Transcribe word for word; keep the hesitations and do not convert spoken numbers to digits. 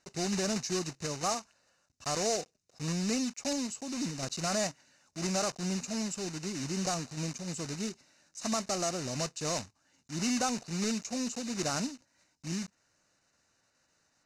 도움되는 주요 지표가 바로 국민 총소득입니다. 지난해 우리나라 국민 총소득이 일 인당 국민 총소득이 삼만 달러를 넘었죠. 일 인당 국민 총소득이란